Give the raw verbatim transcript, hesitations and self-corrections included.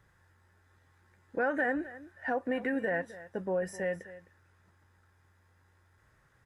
"Well then, help me do that," the boy said.